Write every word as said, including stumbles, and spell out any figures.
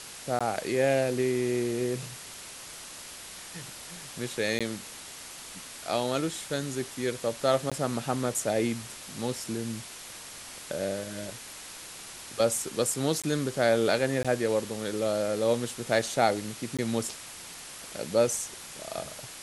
فيا ليل. مش يعني او ملوش فانز كتير. طب تعرف مثلا محمد سعيد؟ مسلم. آه بس بس مسلم بتاع الاغاني الهاديه برضه، اللي اللي هو مش بتاع الشعبي، ان في اتنين مسلم بس.